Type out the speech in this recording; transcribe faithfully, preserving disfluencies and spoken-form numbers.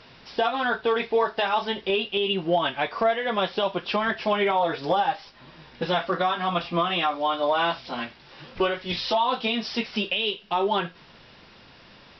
seven hundred thirty-four thousand eight hundred eighty-one dollars. I credited myself with two hundred twenty dollars less because I've forgotten how much money I won the last time. But if you saw game sixty-eight, I won